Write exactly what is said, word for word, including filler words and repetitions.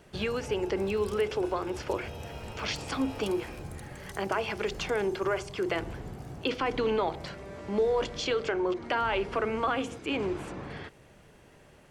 using the new little ones for... for something. And I have returned to rescue them. If I do not, more children will die for my sins.